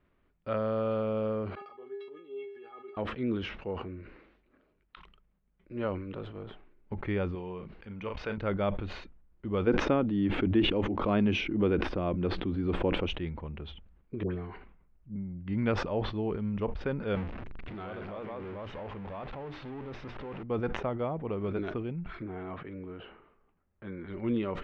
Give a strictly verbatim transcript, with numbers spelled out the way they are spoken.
Äh, Aber mit Uni, wir haben auf Englisch gesprochen. Ja, das war's. Okay, also im Jobcenter gab es Übersetzer, die für dich auf Ukrainisch übersetzt haben, dass du sie sofort verstehen konntest. Genau. Ging das auch so im Jobcenter? Ähm, Nein. War, war, war es auch im Rathaus so, dass es dort Übersetzer gab oder Übersetzerinnen? Nein, auf Englisch. In, in Uni auf